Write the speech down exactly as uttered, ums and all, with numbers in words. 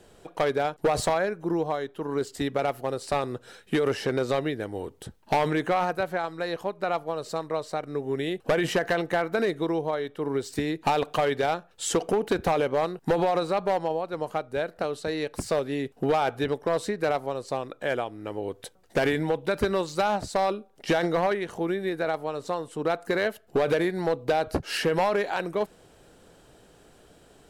القاعده و سایر گروه‌های تروریستی بر افغانستان یورش نظامی نمود. آمریکا هدف حمله خود در افغانستان را سرنگونی و ریشه‌کن کردن گروه‌های تروریستی، القاعده، سقوط طالبان، مبارزه با مواد مخدر، توسعه اقتصادی و دموکراسی در افغانستان اعلام نمود. در این مدت نوزده سال جنگ‌های خونینی در افغانستان صورت گرفت و در این مدت شمار انگفت